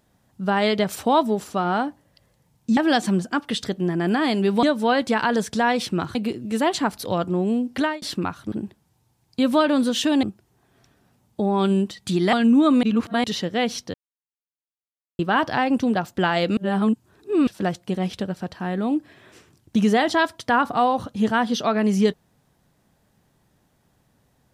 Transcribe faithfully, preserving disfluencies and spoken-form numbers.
weil der Vorwurf war, die Travelers haben das abgestritten. Nein, nein, nein, wir wollt, ihr wollt ja alles gleich machen. G- Gesellschaftsordnung gleich machen. Ihr wollt unsere schöne... Und die wollen nur mehr die luftpolitische Rechte. Privateigentum darf bleiben. Hm, vielleicht gerechtere Verteilung. Die Gesellschaft darf auch hierarchisch organisiert